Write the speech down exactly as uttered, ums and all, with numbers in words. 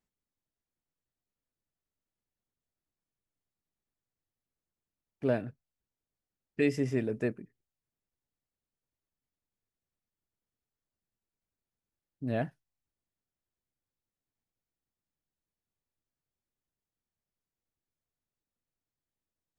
Claro. Sí, sí, sí, lo típico. ¿Ya?